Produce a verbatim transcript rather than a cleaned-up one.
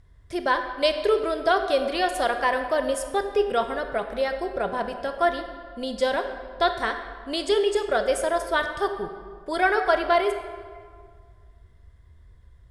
ଥିବା ନେତୃବୃନ୍ଦ କେନ୍ଦ୍ରୀୟ ସରକାରଙ୍କ ନିଷ୍ପତ୍ତି ଗ୍ରହଣ ପ୍ରକ୍ରିୟାକୁ ପ୍ରଭାବିତ କରି ନିଜର ତଥା ନିଜ ନିଜ ପ୍ରଦେଶର ସ୍ୱାର୍ଥକୁ ପୂରଣ କରିବାରେ